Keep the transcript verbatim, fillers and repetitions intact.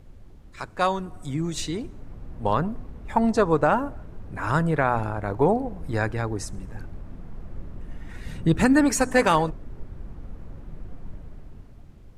가까운 이웃이 먼 형제보다 나으니라 라고 이야기하고 있습니다. 이 팬데믹 사태 가운데